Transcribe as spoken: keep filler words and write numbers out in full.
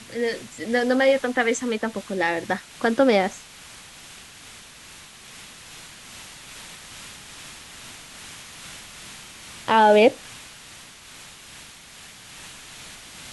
Eh, No, no me dio tanta vez a mí tampoco, la verdad. ¿Cuánto me das? A ver.